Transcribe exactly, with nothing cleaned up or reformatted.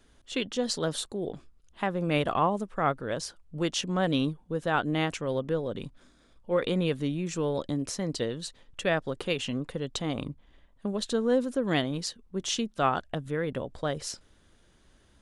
She had just left school, having made all the progress, which money without natural ability, or any of the usual incentives to application could attain, and was to live at the Rennies, which she thought a very dull place.